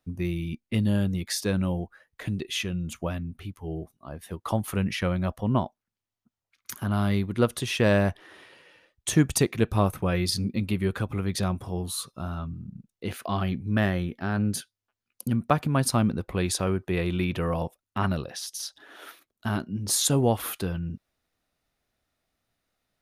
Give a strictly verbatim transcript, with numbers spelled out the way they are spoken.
the inner and the external conditions when people I feel confident showing up or not. And I would love to share two particular pathways and, and give you a couple of examples, um, if I may. And you know, back in my time at the police, I would be a leader of analysts. And so often